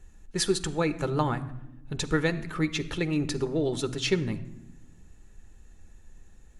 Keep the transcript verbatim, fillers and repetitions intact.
This was to weight the light and to prevent the creature clinging to the walls of the chimney.